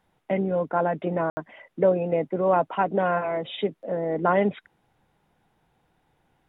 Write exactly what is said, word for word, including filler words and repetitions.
annual gala dinner လုပ်ရင်းနဲ့သူတို့က partnership alliance